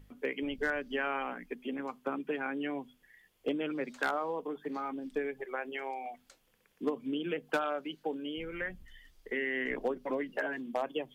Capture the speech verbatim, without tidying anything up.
técnica ya que tiene bastantes años en el mercado, aproximadamente desde el año dos mil está disponible. Eh, hoy por hoy ya en varias